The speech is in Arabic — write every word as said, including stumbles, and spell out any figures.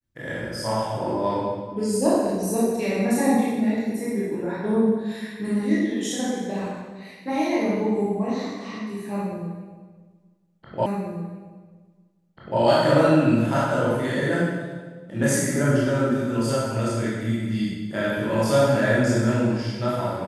آه، صح والله. بالظبط بالظبط، يعني مثلا في بنات كتير بيبقوا لوحدهم من غير شبكة دعم، لا عيلة جنبهم ولا حتى حد يفهمهم. وأوقات كمان حتى لو في عيلة، الناس الكبيرة مش دايما بتدي نصايح مناسبة للجيل الجديد، يعني بتبقى نصايح من أيام زمان ومش نافعة